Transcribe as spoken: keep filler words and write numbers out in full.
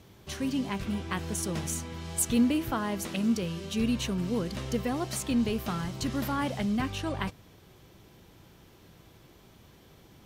Treating acne at the source. Skin B five's M D, Judy Chung Wood, developed Skin B five to provide a natural acne